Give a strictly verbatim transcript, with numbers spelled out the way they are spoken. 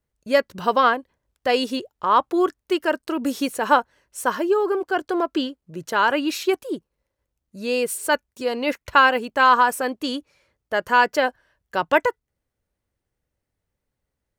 यत् भवान् तैः आपूर्तिकर्तृभिः सह सहयोगं कर्तुम् अपि विचारयिष्यति, ये सत्यनिष्ठारहिताः सन्ति तथा च कपटकाः।